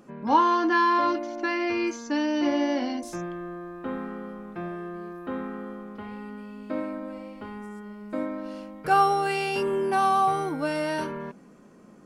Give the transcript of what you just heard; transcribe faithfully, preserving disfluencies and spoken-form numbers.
worn out faces. Going nowhere.